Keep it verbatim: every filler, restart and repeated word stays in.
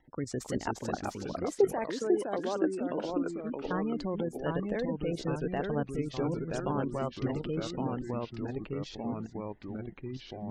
resistant epilepsy. This is actually a lot of Tanya told us that a third of patients with epilepsy don't respond well to medication.